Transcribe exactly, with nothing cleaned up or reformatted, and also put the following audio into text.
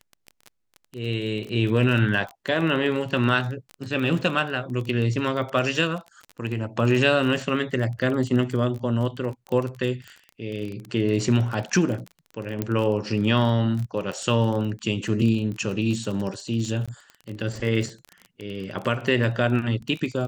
Eh, y bueno, en la carne a mí me gusta más, o sea, me gusta más la- lo que le decimos acá parrillada, porque la parrillada no es solamente la carne, sino que van con otros cortes eh, que decimos achura. Por ejemplo, riñón, corazón, chinchulín, chorizo, morcilla. Entonces, eh, aparte de la carne típica